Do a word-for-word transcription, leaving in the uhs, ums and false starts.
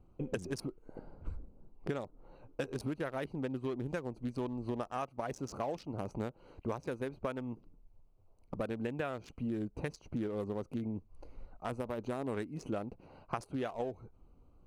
Es ist, genau. Es wird ja reichen, wenn du so im Hintergrund wie so, ein, so eine Art weißes Rauschen hast, ne? Du hast ja selbst bei einem, bei einem Länderspiel, Testspiel oder sowas gegen Aserbaidschan oder Island, hast du ja auch